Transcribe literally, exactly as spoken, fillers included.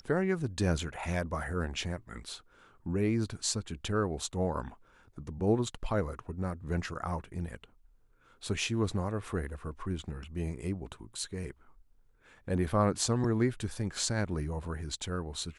Fairy of the Desert had, by her enchantments, raised such a terrible storm that the boldest pilot would not venture out in it. So she was not afraid of her prisoners being able to escape, and he found it some relief to think sadly over his terrible situation.